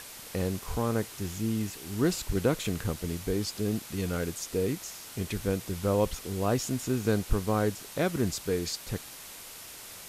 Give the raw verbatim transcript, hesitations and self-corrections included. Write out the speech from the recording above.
and chronic disease risk reduction company based in the United States. Intervent develops, licenses, and provides evidence-based tech